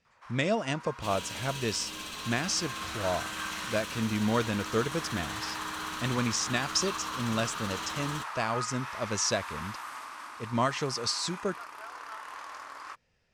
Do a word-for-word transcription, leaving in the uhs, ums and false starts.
Male amphipods have this massive claw that can do more than a third of its mass, and when he snaps it in less than a ten thousandth of a second, it marshals a super